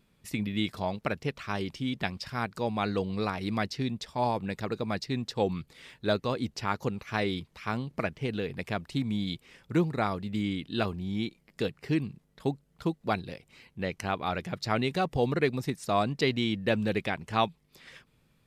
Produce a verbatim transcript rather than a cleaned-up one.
สิ่งดีๆของประเทศไทยที่ต่างชาติก็มาหลงไหลมาชื่นชอบนะครับแล้วก็มาชื่นชมแล้วก็อิจฉาคนไทยทั้งประเทศเลยนะครับที่มีเรื่องราวดีๆเหล่านี้เกิดขึ้นทุกทุกวันเลยนะครับเอาละครับเช้านี้ก็ผมเรกมศิษย์สอนใจดีดำเนินรายการครับ